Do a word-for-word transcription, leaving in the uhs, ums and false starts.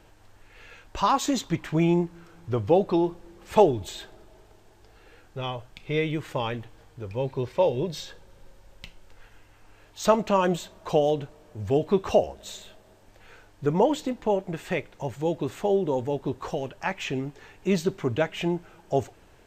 passes between the vocal folds. Now here you find the vocal folds, sometimes called vocal cords. The most important effect of vocal fold or vocal cord action is the production of